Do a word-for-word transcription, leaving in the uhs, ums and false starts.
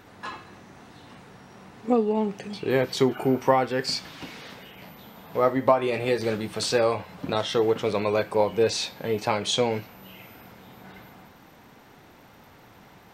Well, long time. So yeah, two cool projects. Well, everybody in here is gonna be for sale. Not sure which ones I'm gonna let go of this anytime soon.